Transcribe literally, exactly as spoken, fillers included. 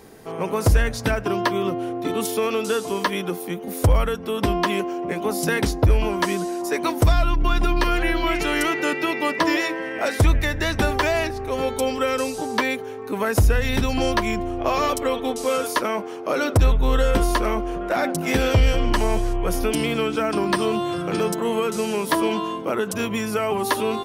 Não consegue estar tranquila, tira o sono da tua vida. Fico fora todo dia, nem consegues ter uma vida. Sei que eu falo boi do money, mas eu tô contigo. Acho que é desta vez que eu vou comprar um cubico que vai sair do meu guido. Oh, preocupação, olha o teu coração, tá aqui na minha mão. Basta a mim, não já não durmo, ando a prova do meu sumo. Para de bizar o assunto.